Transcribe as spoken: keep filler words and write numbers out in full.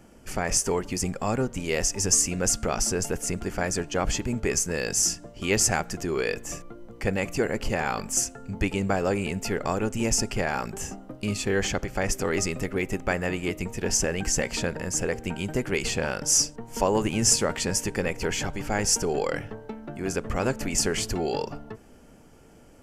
FileStore using AutoDS is a seamless process that simplifies your dropshipping business. Here's how to do it. Connect your accounts. Begin by logging into your AutoDS account. Ensure your Shopify store is integrated by navigating to the Settings section and selecting Integrations. Follow the instructions to connect your Shopify store. Use the Product Research tool.